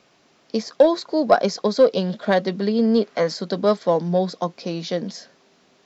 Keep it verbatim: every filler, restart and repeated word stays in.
It's old school but it's also incredibly neat and suitable for most occasions